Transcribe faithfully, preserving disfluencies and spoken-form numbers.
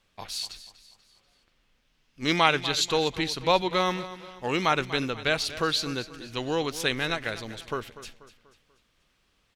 lost. We might have just stole a piece of bubble gum, or we might have been the best person that the world would say, man, that guy's almost perfect.